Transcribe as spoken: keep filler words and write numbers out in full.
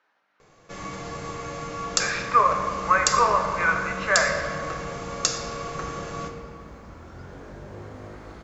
Что, мой голос не различает?